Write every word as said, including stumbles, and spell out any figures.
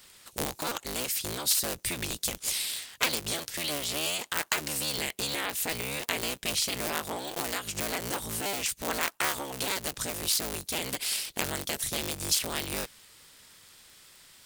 ou encore les finances publiques. Allez, bien plus léger, à Abbeville, il a fallu aller pêcher le hareng au large de la Norvège pour la harengade prévue ce week-end. La vingt-quatrième édition a lieu